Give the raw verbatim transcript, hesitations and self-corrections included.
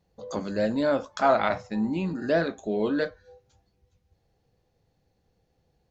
Lqebla-nni d tqarɛet-nni n larkul.